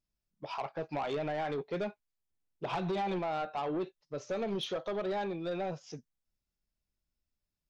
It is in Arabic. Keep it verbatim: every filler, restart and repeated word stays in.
بحركات معينه يعني وكده، لحد يعني ما اتعودت. بس انا مش يعتبر يعني ان انا س-